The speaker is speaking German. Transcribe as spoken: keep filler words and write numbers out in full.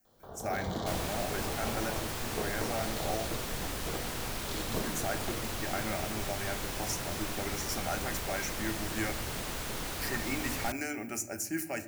sein kann. Ne? Aber ich kann relativ gut vorhersagen, auch wie viel Zeit wird die eine oder andere Variante kosten. Also ich glaube, das ist ein Alltagsbeispiel, wo wir schon ähnlich handeln und das als hilfreich